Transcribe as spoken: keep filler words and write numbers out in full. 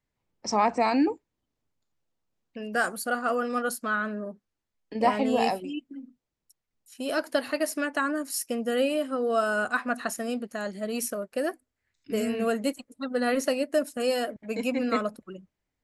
سمعتي عنه؟ لا، بصراحة أول مرة أسمع عنه. ده حلو يعني قوي. في في أكتر حاجة سمعت عنها في اسكندرية هو أحمد حسنين بتاع الهريسة وكده، لأن امم. والدتي بتحب الهريسة جدا فهي بتجيب منه على طول.